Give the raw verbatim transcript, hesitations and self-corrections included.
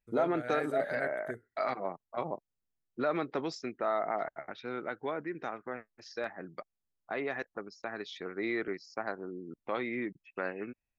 لا ما انت عايز اروح هناك اه وكده. اه آه. لا ما انت بص انت ع- عشان الاجواء دي انت هتروح الساحل بقى، اي حته بالساحل الشرير الساحل الطيب فاهم.